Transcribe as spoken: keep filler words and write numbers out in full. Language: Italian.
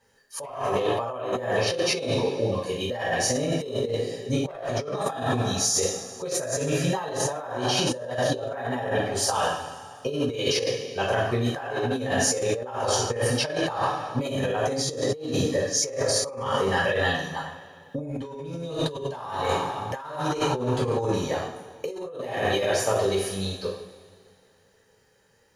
Forte delle parole di Andrei Shevchenko, uno che di derby se ne intende, di qualche giorno fa in cui disse: questa semifinale sarà decisa da chi avrà i nervi più saldi. E invece la tranquillità del Milan si è rivelata superficialità, mentre la tensione dell'Inter si è trasformata in adrenalina. Un dominio totale, Davide contro Golia. Euroderby era stato definito.